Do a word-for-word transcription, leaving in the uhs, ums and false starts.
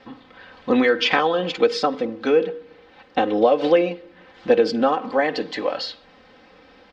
when we are challenged with something good and lovely that is not granted to us.